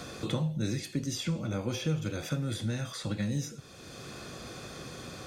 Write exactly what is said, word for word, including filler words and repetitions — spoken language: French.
Pourtant, des expéditions à la recherche de la fameuse mer s'organisent